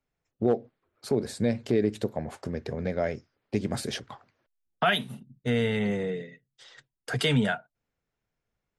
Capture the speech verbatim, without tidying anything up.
を、そうですね、経歴とかも含めてお願いできますでしょうか。はい。えー、竹宮